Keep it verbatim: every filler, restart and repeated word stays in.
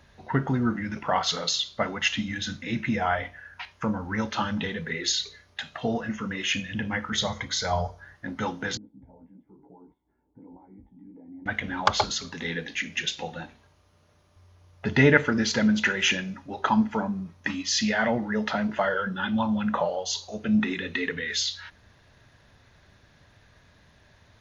quickly review the process by which to use an A P I from a real-time database to pull information into Microsoft Excel and build business intelligence reports that allow you to do dynamic analysis of the data that you've just pulled in. The data for this demonstration will come from the Seattle Real-Time Fire nine one one Calls Open Data Database.